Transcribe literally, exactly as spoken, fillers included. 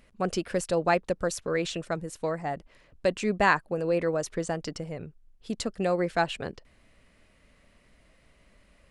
Monte Cristo wiped the perspiration from his forehead, but drew back when the waiter was presented to him. He took no refreshment.